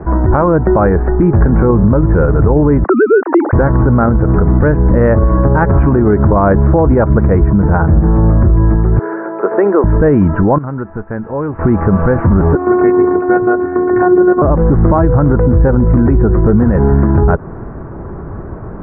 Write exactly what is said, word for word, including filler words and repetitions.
powered by a speed-controlled motor that always the exact amount of compressed air actually required for the application at hand. The single-stage one hundred percent oil-free compression reciprocating compressor can deliver up to five hundred seventy liters per minute at